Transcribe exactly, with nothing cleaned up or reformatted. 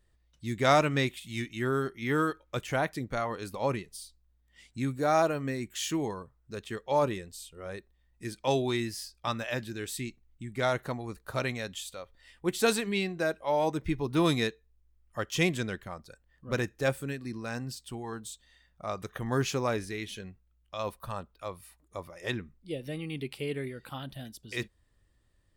you got to make you your your attracting power is the audience. You got to make sure that your audience, right, is always on the edge of their seat. You got to come up with cutting edge stuff, which doesn't mean that all the people doing it are changing their content, right. But it definitely lends towards uh, the commercialization of con of of ilm. Yeah, then you need to cater your content specifically.